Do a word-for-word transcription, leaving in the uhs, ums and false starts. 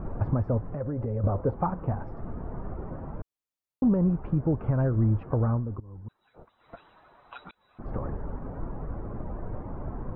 I ask myself every day about this podcast. How many people can I reach around the globe? Stories.